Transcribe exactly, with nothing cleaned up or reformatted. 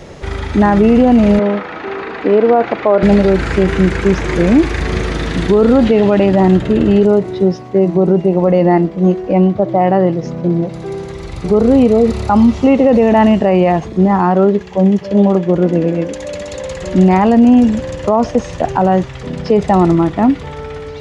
నా వీడియో నేను ఏరువాక పౌర్ణమి రోజు చేసి చూస్తే గొర్రు దిగబడేదానికి ఈరోజు చూస్తే గొర్రు దిగబడేదానికి మీకు ఎంత తేడా తెలుస్తుంది. గొర్రు ఈరోజు కంప్లీట్గా దిగడానికి ట్రై చేస్తుంది, ఆ రోజు కొంచెం కూడా గొర్రు దిగలేదు. నేలని ప్రాసెస్ అలా చేసామన్నమాట.